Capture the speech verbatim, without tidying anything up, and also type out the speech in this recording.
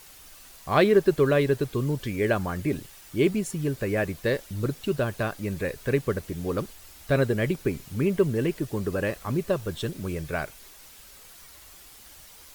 ஆயிரத்து தொள்ளாயிரத்து தொண்ணூற்று ஏழாம் ஆண்டில் ஏபிசிஎல் தயாரித்த மிருத்யுதாட்டா என்ற திரைப்படத்தின் மூலம் தனது நடிப்பை மீண்டும் நிலைக்குக் கொண்டு வர அமிதாப் பச்சன் முயன்றார்.